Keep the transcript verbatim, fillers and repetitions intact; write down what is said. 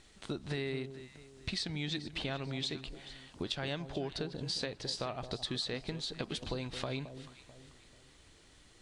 the, the piece of music, the piano music, which I imported and set to start after two seconds, it was playing fine.